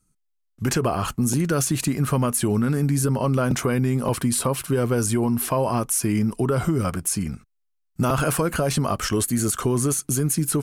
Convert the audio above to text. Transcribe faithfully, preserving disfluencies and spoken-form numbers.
Bitte beachten Sie, dass sich die Informationen in diesem Online-Training auf die Softwareversion V A zehn oder höher beziehen. Nach erfolgreichem Abschluss dieses Kurses sind Sie zu